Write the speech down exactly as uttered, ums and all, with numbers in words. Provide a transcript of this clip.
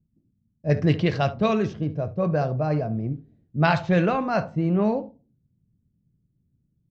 את לקיחתו לשחיטתו בארבעה ימים, מה שלא מצינו